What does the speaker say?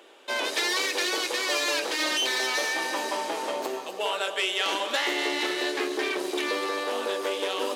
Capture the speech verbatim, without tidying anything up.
I wanna be your man.